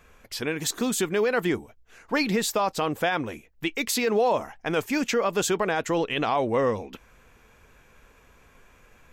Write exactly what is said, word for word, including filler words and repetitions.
In an exclusive new interview. Read his thoughts on family, the Ixian War, and the future of the supernatural in our world.